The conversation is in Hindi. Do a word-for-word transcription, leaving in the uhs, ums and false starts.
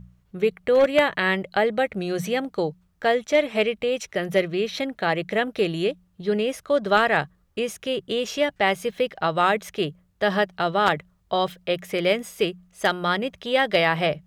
विक्टोरिया एंड अल्बर्ट म्यूज़ियम को कल्चर हेरिटेज कंज़र्वेशन कार्यक्रम के लिए यूनेस्को द्वारा इसके एशिया पैसिफ़िक अवार्ड्स के तहत अवार्ड ऑफ़ एक्सीलेंस से सम्मानित किया गया है।